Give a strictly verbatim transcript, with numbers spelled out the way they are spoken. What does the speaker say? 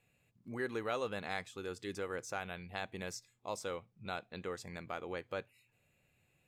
weirdly relevant, actually, those dudes over at Cyanide and Happiness. Also, not endorsing them, by the way, but